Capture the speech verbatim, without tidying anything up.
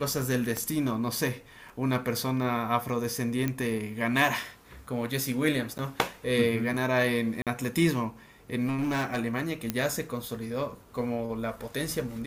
cosas del destino, no sé, una persona afrodescendiente ganara, como Jesse Williams, ¿no? Eh, uh-huh. Ganara en, en atletismo, en una Alemania que ya se consolidó como la potencia mundial